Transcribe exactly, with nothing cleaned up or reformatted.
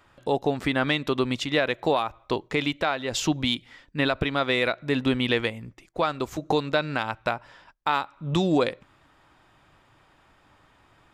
o confinamento domiciliare coatto che l'Italia subì nella primavera del duemilaventi, quando fu condannata a due